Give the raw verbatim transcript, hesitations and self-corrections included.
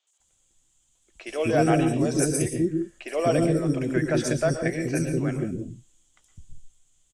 Kirolean aritu ez ezik, kirolarekin loturiko ikasketak egin zenituen.